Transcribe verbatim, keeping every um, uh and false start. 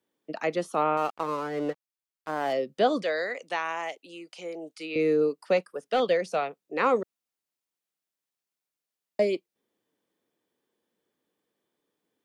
I just saw on uh, Builder that you can do quick with Builder. So now I'm